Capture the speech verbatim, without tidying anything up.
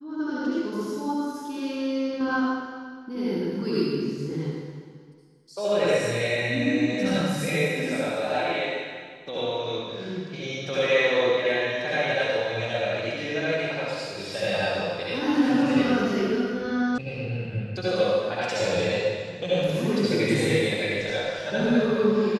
そう、だから結構スポーツ系がね、得意ですね。そうですうね。男ん。性ですから、ダイエットとうん。筋トレをやりたいなと思いながら、できるだけタンパク質したいなと思って、ああ、なるほど。じゃあ、いろんなうんうんうん。ちょっと飽きちゃうんでね。ちょっと月齢的なだけじゃ。うんうんうん。